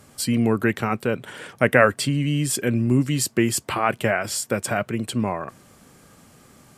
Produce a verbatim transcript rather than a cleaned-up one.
see more great content like our T Vs and movies-based podcasts that's happening tomorrow.